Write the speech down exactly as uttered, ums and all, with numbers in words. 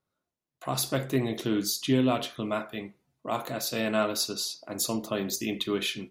Prospecting includes geological mapping, rock assay analysis, and sometimes the intuition.